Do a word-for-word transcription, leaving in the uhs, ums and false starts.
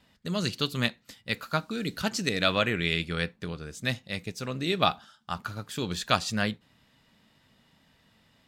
で、まず一つ目、え価格より価値で選ばれる営業へってことですね。え結論で言えば、あ価格勝負しかしない。